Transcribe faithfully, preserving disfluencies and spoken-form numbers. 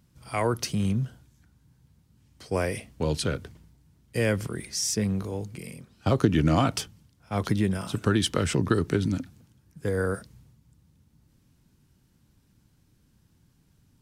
our team play. Well said. Every single game. How could you not? How could you not? It's a pretty special group, isn't it? They're